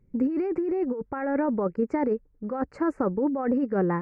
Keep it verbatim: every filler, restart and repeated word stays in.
ଧୀରେ ଧୀରେ ଗୋପାଳର ବଗିଚାରେ ଗଛ ସବୁ ବଢ଼ିଗଲା।